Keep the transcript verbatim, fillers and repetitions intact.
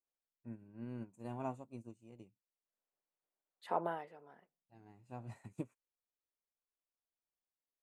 อืม แสดงว่าเราชอบกินซูชิอะสิ? ชอบมาก ชอบมาก ใช่ไหม? ชอบ